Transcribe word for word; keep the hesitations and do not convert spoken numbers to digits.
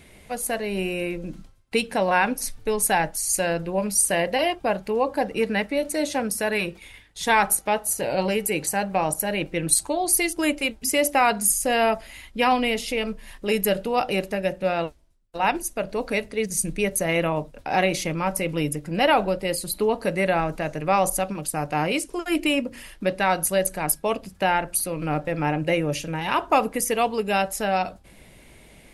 Arī tika lemts pilsētas domas sēdē par to, ka ir nepieciešams arī šāds pats līdzīgs atbalsts arī pirmsskolas izglītības iestādes jauniešiem. Līdz ar to ir tagad lemts par to, ka ir trīsdesmit pieci eiro arī šiem mācību līdzekļiem. Neraugoties uz to, ka ir tātad valsts apmaksātā izglītība, bet tādas lietas kā sporta tērps un, piemēram, dejošanai apavi, kas ir obligāts